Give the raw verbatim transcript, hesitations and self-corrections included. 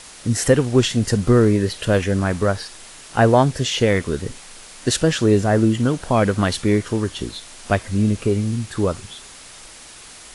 Instead of wishing to bury this treasure in my breast, I long to share it with it, especially as I lose no part of my spiritual riches by communicating them to others.